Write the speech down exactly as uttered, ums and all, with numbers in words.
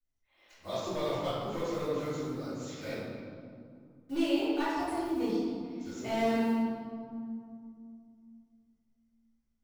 Warst du mal auf Baden Volkswagen oder Volkswagen als Fan? Ne, war ich tatsächlich nicht. Siehst du? Ähm